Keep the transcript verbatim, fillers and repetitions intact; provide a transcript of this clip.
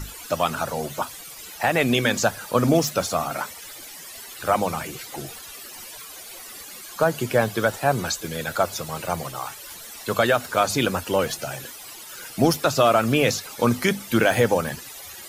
vanha rouva. Hänen nimensä on Mustasaara. Ramona hihkuu. Kaikki kääntyvät hämmästyneinä katsomaan Ramonaa, joka jatkaa silmät loistaen. Mustasaaran mies on kyttyrähevonen.